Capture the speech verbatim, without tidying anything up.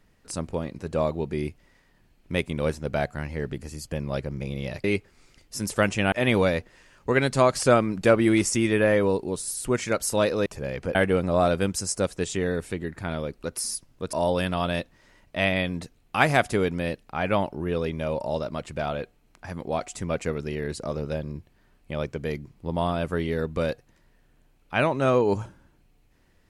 At some point, the dog will be making noise in the background here because he's been like a maniac since Frenchie and I. Anyway, we're going to talk some W E C today. We'll we'll switch it up slightly today, but we're doing a lot of IMSA stuff this year. Figured kind of like let's let's all in on it. And I have to admit, I don't really know all that much about it. I haven't watched too much over the years other than, you know, like the big Le Mans every year, but I don't know